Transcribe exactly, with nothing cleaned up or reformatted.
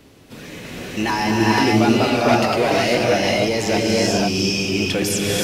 na nilipamba kwa tukiwa na yeye yeza interest